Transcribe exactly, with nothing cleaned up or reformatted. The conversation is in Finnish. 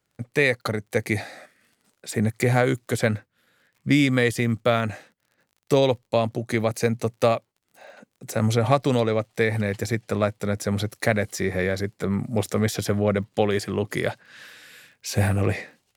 teekkarit teki sinne Kehä Ykkösen viimeisimpään tolppaan, pukivat sen tota, semmoisen hatun olivat tehneet ja sitten laittaneet semmoiset kädet siihen ja sitten musta missä se vuoden poliisi luki ja sehän oli